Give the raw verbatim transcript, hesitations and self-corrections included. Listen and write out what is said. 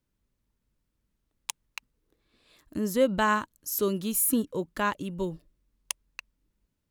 Nzweba songgisi oka ibo.